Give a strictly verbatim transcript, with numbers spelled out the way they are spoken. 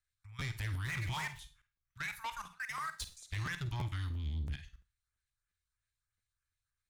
Wait, they ran the ball? Ran for over one hundred yards? They ran the ball very well all day.